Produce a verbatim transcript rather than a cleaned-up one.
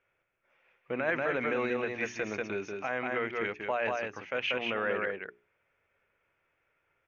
When I've read a million of these sentences, I am going to apply as a professional narrator.